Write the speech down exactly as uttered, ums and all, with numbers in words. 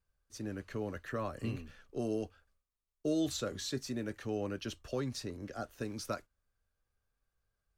sitting in a corner crying, mm. or also sitting in a corner just pointing at things that